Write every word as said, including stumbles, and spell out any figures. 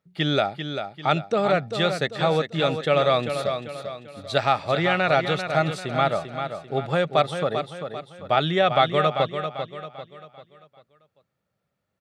କିଲ୍ଲା ଆନ୍ତଃରାଜ୍ୟ ଶେଖାୱତୀ ଅଞ୍ଚଳର ଅଂଶ, ଯାହା ହରିୟାଣା ରାଜସ୍ଥାନ ସୀମାର ଉଭୟ ପାର୍ଶ୍ୱରେ ବାଲିଆ ବାଗଡ଼ ପଥର ।